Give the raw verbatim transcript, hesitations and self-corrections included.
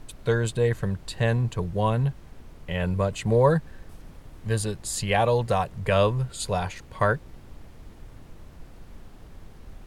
Thursday from ten to one, and much more. Visit seattle dot gov slash park.